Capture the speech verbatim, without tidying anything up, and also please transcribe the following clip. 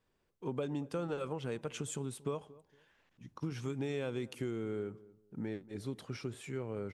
Au badminton, avant, j'avais pas de chaussures de sport. Du coup, je venais avec euh, mes, mes autres chaussures. euh,